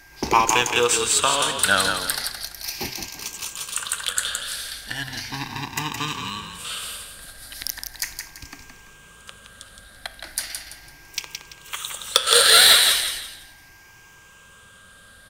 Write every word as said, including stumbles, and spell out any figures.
Popping pills is all I know. And mm mm mm mm mm.